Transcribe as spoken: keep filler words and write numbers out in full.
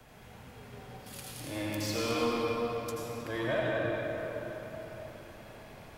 And so, there you have it.